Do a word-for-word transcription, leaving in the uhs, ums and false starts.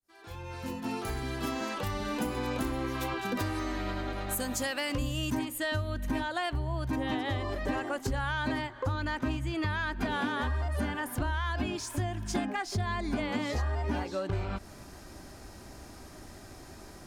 Sunčeveniti se utkale vute, kako čale ona kizinata, se nasvabiš, srčeka šalješ, kaj god